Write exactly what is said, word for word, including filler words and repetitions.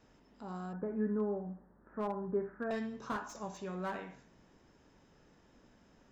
uh, that you know from different parts of your life.